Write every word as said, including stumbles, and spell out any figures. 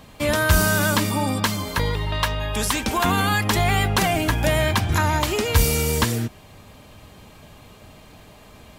yangu tuzikwote baby.